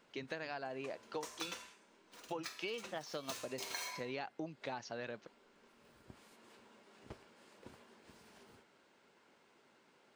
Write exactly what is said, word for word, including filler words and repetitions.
¿Quién te regalaría? ¿Con quién? ¿Por qué razón aparecería un casa de repente?